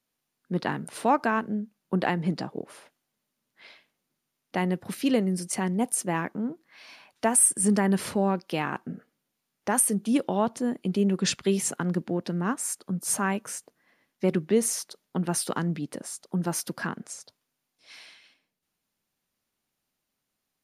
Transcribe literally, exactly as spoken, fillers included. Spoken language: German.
mit einem Vorgarten und einem Hinterhof. Deine Profile in den sozialen Netzwerken, das sind deine Vorgärten. Das sind die Orte, in denen du Gesprächsangebote machst und zeigst, wer du bist und was du anbietest und was du kannst.